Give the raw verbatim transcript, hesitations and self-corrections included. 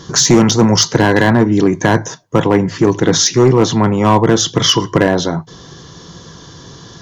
Accions de mostrar gran habilitat per la infiltració i les maniobres per sorpresa.